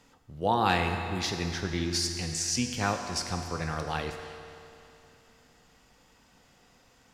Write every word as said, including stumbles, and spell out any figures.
why we should introduce and seek out discomfort in our life,